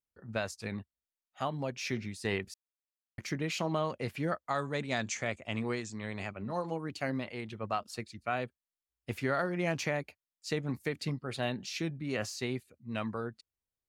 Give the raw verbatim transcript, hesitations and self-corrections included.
investing, how much should you save? A traditional amount, if you're already on track anyways, and you're going to have a normal retirement age of about sixty-five, if you're already on track, saving fifteen percent should be a safe number.